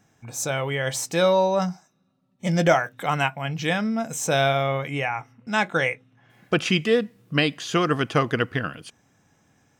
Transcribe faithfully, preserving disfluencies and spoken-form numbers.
So we are still in the dark on that one, Jim. So, yeah, not great. But she did make sort of a token appearance.